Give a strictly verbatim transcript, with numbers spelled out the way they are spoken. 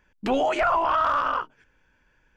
不要啊！